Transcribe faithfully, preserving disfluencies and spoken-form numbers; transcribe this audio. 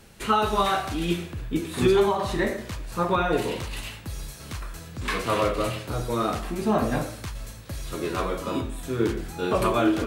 사과, 입, 입술. 사과 확실해? 사과야 이거. 이거 사과일까? 사과. 풍선 아니야? 저기 사과일까? 입술. 너 사과를 줘.